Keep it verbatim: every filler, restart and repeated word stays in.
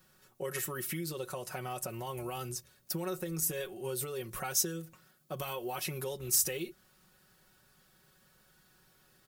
or just refusal to call timeouts on long runs. It's one of the things that was really impressive about watching Golden State.